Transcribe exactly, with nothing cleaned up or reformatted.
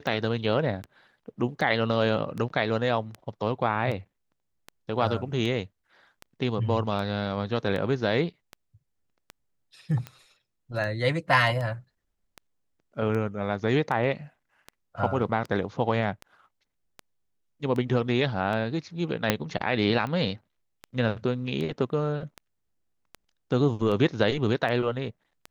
này tôi mới nhớ nè. Đúng cày luôn rồi, đúng cày luôn đấy ông. Hôm tối qua ấy, tối qua tôi Ờ. cũng thi ấy. Thi một Ừ. môn mà, mà cho tài liệu viết giấy. Là giấy viết tay ấy hả? Ừ, là, là giấy viết tay ấy, không có Ờ. được mang tài liệu phôi à. Nhưng mà bình thường thì hả, cái cái việc này cũng chả ai để ý lắm ấy, nên là tôi nghĩ tôi cứ tôi cứ vừa viết giấy vừa viết tay luôn ấy.